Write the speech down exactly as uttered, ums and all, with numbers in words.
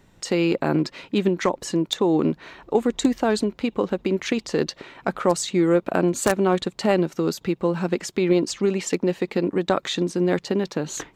and even drops in tone. Over two thousand people have been treated across Europe, and seven out of ten of those people have experienced really significant reductions in their tinnitus.